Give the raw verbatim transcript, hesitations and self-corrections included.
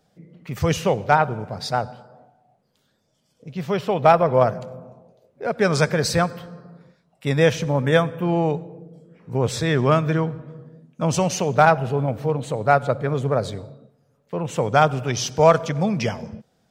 que foi soldado no passado e que foi soldado agora. Eu apenas acrescento que neste momento você e o Andrew não são soldados ou não foram soldados apenas do Brasil. Foram soldados do esporte mundial.